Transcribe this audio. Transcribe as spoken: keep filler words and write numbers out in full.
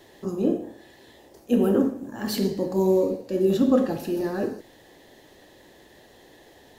Muy bien. Y bueno, ha sido un poco tedioso porque al final